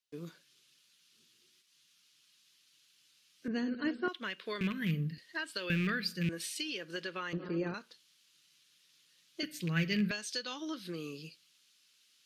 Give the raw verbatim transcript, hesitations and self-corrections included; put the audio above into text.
Then I felt my poor mind, as though immersed in the sea of the divine fiat. Its light invested all of me.